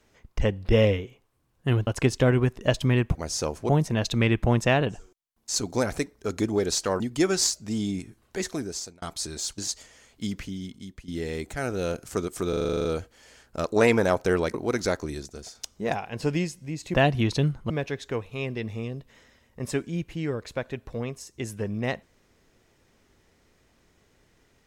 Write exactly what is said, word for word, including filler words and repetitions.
today. Anyway, let's get started with estimated po- myself what, points and estimated points added. So, Glenn, I think a good way to start, you give us the basically the synopsis, is E P, E P A, kind of the for the for the uh, layman out there, like what exactly is this? Yeah, and so these these two that Houston metrics go hand in hand, and so E P or expected points is the net